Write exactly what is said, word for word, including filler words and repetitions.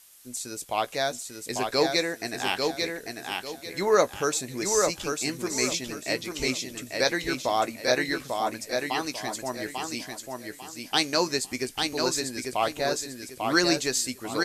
to this podcast to this is podcast, a go-getter and an go-getter and an action. You are a person who is seeking information and education to better your body, better your body, better finally transform your physique. Transform your physique. I know this because I know this because podcast really just seek results.